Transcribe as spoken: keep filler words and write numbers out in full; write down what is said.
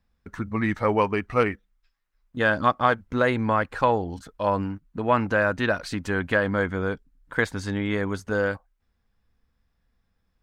I couldn't believe how well they played. Yeah, I, I blame my cold on the one day I did actually do a game over the Christmas and New Year was the